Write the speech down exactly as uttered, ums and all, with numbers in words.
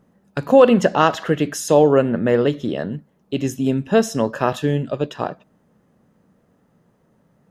According to art critic Soren Melikian, it is the impersonal cartoon of a type.